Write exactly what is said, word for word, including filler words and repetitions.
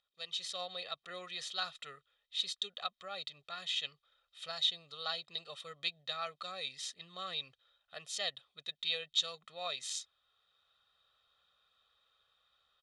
When she saw my uproarious laughter, she stood upright in passion, flashing the lightning of her big dark eyes in mine, and said with a tear-choked voice,